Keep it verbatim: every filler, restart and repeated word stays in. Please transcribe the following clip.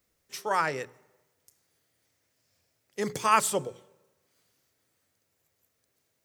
Try it. Impossible.